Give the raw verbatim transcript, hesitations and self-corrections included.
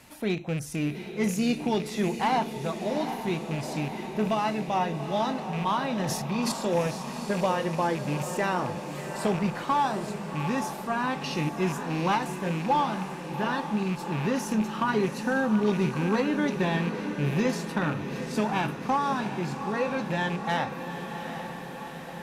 frequency is equal to f, the old frequency, divided by one minus v source divided by v sound. So because this fraction is less than one, that means this entire term will be greater than this term. So f prime is greater than f.